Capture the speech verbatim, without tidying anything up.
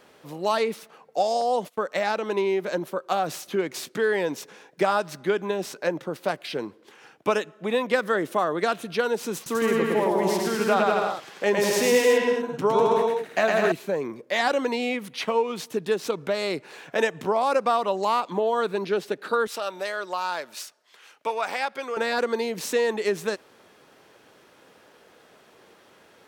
life, all for Adam and Eve and for us to experience God's goodness and perfection. But it, we didn't get very far. We got to Genesis three before we screwed it up. And sin broke everything. Adam and Eve chose to disobey. And it brought about a lot more than just a curse on their lives. But what happened when Adam and Eve sinned is that